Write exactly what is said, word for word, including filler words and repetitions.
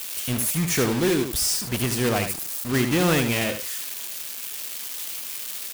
in future loops because you're like redoing it,